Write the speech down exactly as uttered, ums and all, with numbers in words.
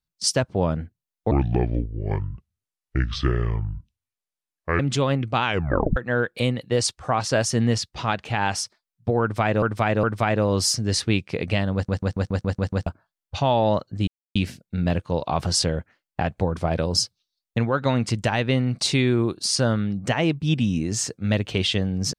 Step one. Or, or level one exam. I- I'm joined by my partner in this process, in this podcast, Board Vital, Board Vital, Board Vitals this week, again, with, with, with, with, with, with, with, with Paul, the Chief Medical Officer at Board Vitals. And we're going to dive into some diabetes medications